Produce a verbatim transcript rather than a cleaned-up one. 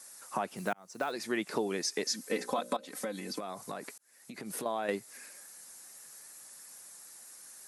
hiking down. So that looks really cool. It's it's it's quite budget friendly as well. Like you can fly